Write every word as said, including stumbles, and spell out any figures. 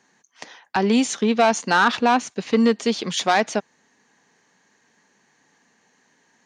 Alice Rivas' Nachlass befindet sich im Schweizer